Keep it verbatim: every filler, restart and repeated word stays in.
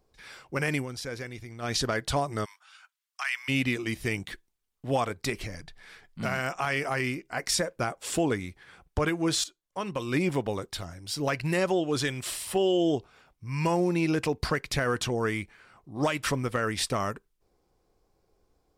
when anyone says anything nice about Tottenham, I immediately think, what a dickhead. Mm. Uh, I, I accept that fully, but it was unbelievable at times. Like, Neville was in full moany little prick territory right from the very start.